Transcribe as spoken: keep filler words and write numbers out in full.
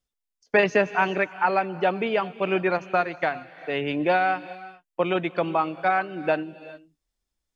spesies anggrek alam Jambi yang perlu dilestarikan, sehingga perlu dikembangkan dan